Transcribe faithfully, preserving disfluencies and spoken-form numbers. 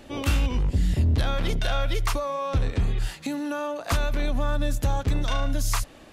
Mm, dirty, dirty boy. You know everyone is talking on the